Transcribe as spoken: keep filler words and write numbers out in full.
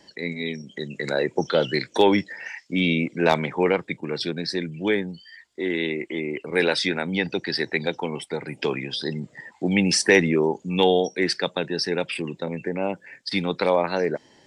en, en, en la época del COVID, y la mejor articulación es el buen eh, eh, relacionamiento que se tenga con los territorios. En un ministerio no es capaz de hacer absolutamente nada si no trabaja de la